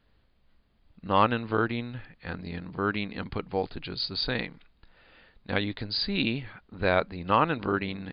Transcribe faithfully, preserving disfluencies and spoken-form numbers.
non-inverting, and the inverting input voltage is the same. Now you can see that the non-inverting